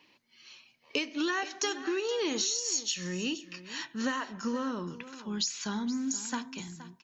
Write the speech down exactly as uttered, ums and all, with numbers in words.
It left a greenish streak that glowed for some second.